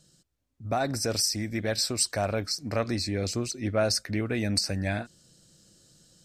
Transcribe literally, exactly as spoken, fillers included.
Va exercir diversos càrrecs religiosos i va escriure i ensenyar.